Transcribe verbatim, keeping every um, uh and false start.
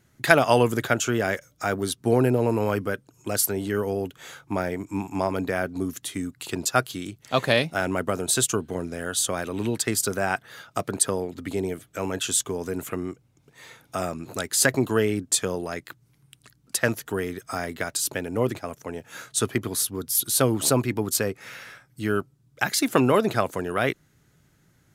kind of all over the country. I, I was born in Illinois, but less than a year old, my mom and dad moved to Kentucky. Okay. And my brother and sister were born there, so I had a little taste of that up until the beginning of elementary school. Then from um, like second grade till like tenth grade, I got to spend in Northern California. So people would, so some people would say, "You're actually from Northern California, right?"